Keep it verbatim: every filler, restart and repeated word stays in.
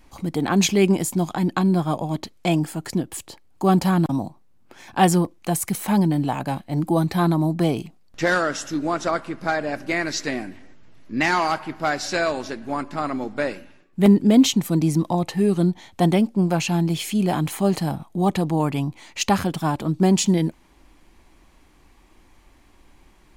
Auch mit den Anschlägen ist noch ein anderer Ort eng verknüpft: Guantanamo, also das Gefangenenlager in Guantanamo Bay. Terrorists who once occupied Afghanistan now occupy cells at Guantanamo Bay. Wenn Menschen von diesem Ort hören, dann denken wahrscheinlich viele an Folter, Waterboarding, Stacheldraht und Menschen in